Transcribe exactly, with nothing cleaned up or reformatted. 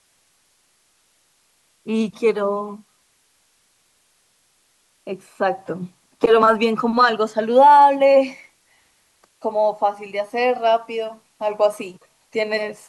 Y quiero, exacto, quiero más bien como algo saludable, como fácil de hacer, rápido, algo así. ¿Tienes